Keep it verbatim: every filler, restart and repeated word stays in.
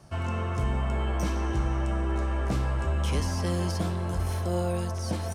Kisses on the foreheads of